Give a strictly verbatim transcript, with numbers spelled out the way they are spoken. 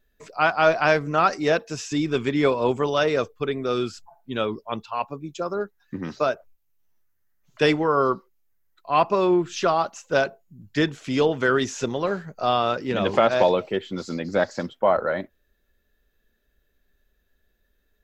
I, I I've not yet to see the video overlay of putting those, you know, on top of each other, mm-hmm. but they were Oppo shots that did feel very similar. Uh, you know, and the fastball at, location is in the exact same spot, right?